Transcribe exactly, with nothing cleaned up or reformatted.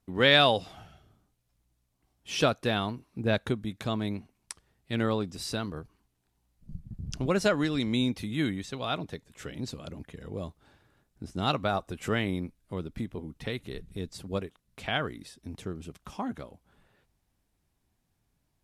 rail shutdown that could be coming in early December. What does that really mean to you? You say, well, I don't take the train, so I don't care. Well, it's not about the train or the people who take it. It's what it carries in terms of cargo.